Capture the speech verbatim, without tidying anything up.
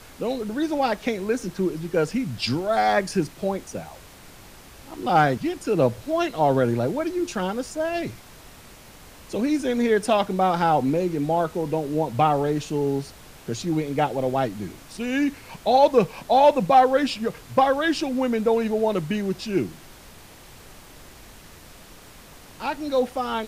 The, only, the reason why I can't listen to it is because he drags his points out. I'm like, get to the point already. Like, what are you trying to say? So he's in here talking about how Meghan Markle don't want biracials because she went and got with a white dude. See, all the all the biracial biracial women don't even want to be with you. I can go find